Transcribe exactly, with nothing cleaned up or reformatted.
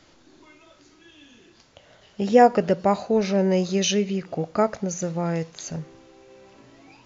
ягода похожая на ежевику как называется